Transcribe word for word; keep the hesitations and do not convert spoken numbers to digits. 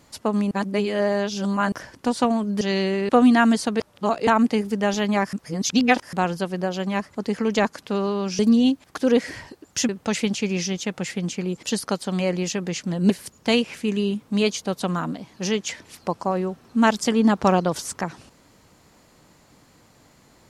wspominany Żumank. To są, wspominamy sobie o tamtych wydarzeniach, bardzo wydarzeniach, o tych ludziach, którzy, w których poświęcili życie, poświęcili wszystko, co mieli, żebyśmy my w tej chwili mieć to, co mamy. Żyć w pokoju. Marcelina Poradowska.